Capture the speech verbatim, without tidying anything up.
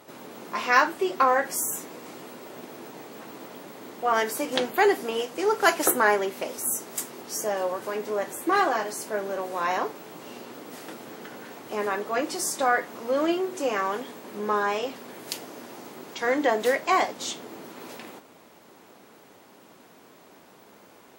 I have the arcs while I'm sitting in front of me. They look like a smiley face. So we're going to let it smile at us for a little while. And I'm going to start gluing down my turned under edge.